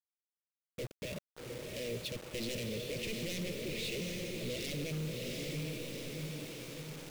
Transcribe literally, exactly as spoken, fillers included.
e, çok beceremedi. Çok rahmetli bir şey. Yani annem